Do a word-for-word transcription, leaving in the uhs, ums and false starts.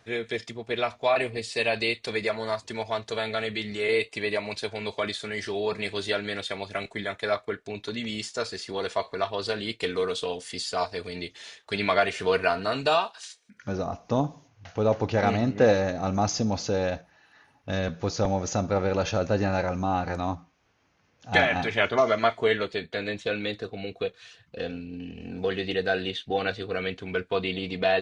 per, per tipo per l'acquario che si era detto, vediamo un attimo quanto vengano i biglietti, vediamo un secondo quali sono i giorni, così almeno siamo tranquilli anche da quel punto di vista, se si vuole fare quella cosa lì, che loro sono fissate, quindi, quindi magari ci vorranno andare. Esatto. Poi dopo Mhm. chiaramente al massimo se eh, possiamo sempre avere la scelta di andare al mare, no? Eh, Certo, eh. certo, vabbè, ma quello te- tendenzialmente comunque, ehm, voglio dire, da Lisbona sicuramente un bel po' di lì di bello